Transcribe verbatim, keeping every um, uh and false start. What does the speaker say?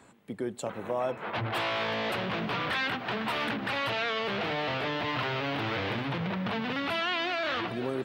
be good type of vibe.